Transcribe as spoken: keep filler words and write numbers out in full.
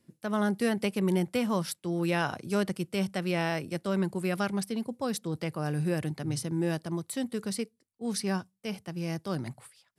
tavallaan työn tekeminen tehostuu ja joitakin tehtäviä ja toimenkuvia varmasti niin kuin poistuu tekoälyn hyödyntämisen myötä, mutta syntyykö sitten uusia tehtäviä ja toimenkuvia?